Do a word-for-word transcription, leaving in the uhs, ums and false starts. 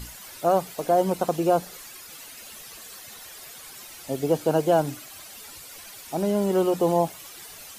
Oh, pagkain mo sa kabigas. May bigas ka na dyan. Ano yung niluluto mo?